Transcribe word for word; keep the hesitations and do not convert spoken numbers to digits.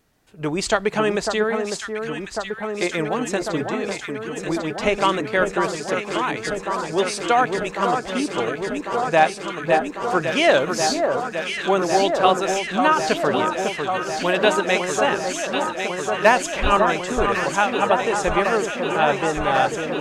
Do we start becoming mysterious? In one sense, we do. We, we take on the characteristics of Christ. We'll start to become a people that that forgives when the world tells us not to forgive, when it doesn't make sense. That's counterintuitive. How, how about this? Have you ever uh, been... Uh,